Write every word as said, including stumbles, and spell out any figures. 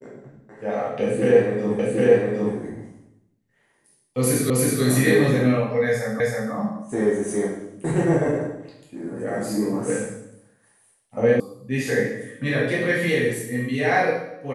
Ya, perfecto, perfecto. Entonces, entonces coincidimos de nuevo con esa, ¿no? Esa, ¿no? Sí, sí, sí. Sí, nos Ya, súper. coincidimos. A ver, dice, mira, ¿qué prefieres? ¿Enviar por